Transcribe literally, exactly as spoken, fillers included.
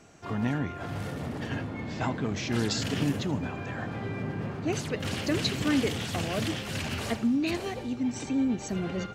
Corneria. Falco sure is sticking to him out there. Yes, but don't you find it odd? I've never even seen some of his